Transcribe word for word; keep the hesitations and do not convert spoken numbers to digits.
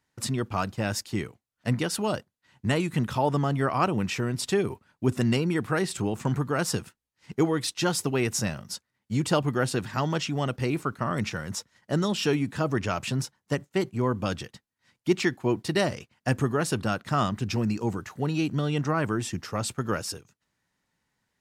That's in your podcast queue. And guess what? Now you can call them on your auto insurance too with the Name Your Price tool from Progressive. It works just the way it sounds. You tell Progressive how much you want to pay for car insurance, and they'll show you coverage options that fit your budget. Get your quote today at Progressive dot com to join the over twenty-eight million drivers who trust Progressive.